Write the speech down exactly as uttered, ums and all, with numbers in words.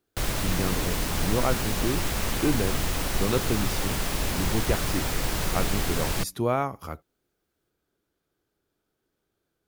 Ils viendraient nous raconter eux-mêmes, dans notre émission, les beaux quartiers, raconter leurs histoires, raconter